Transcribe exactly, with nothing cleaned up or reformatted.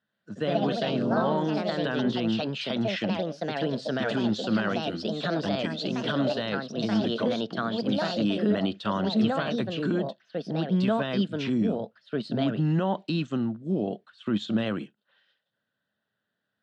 There was a long-standing tension between Samaritans and Jews. It comes out in the Gospels. We see it many times. In fact, a good, devout Jew would not even walk through Samaria.